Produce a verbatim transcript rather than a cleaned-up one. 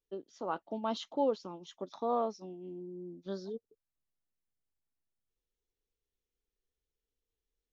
sei lá, com mais cores, sei lá, uns cor-de-rosa, um azul.